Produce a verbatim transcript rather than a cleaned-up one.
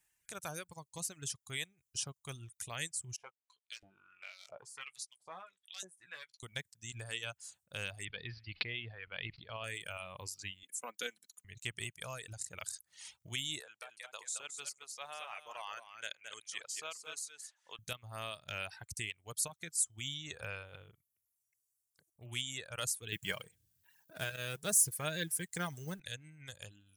فكرة تحديدا بتنقسم لشقين، شق الكلاينتس وشق السيرفيس نفسها. الكلاينتس دي اللي هي بتكونكت، دي اللي هي آه هيبقى اس دي كي، هيبقى اي بي اي، قصدي فرونت اند بتكوميونيكيت باي بي اي الخ الخ. والباك اند او السيرفيس نفسها عباره عن نود جي اس سيرفيس قدامها آه حاجتين، ويب سوكيتس و آه و ريستفul اي بي اي. آه بس فالفكره عموما ان